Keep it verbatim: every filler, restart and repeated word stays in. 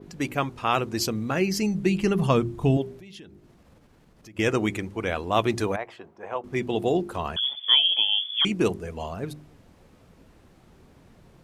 to become part of this amazing beacon of hope called Vision. Together we can put our love into action to help people of all kinds rebuild their lives